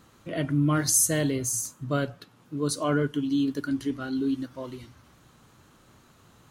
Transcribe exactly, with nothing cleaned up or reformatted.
He studied at Marseilles but was ordered to leave the country by Louis Napoleon.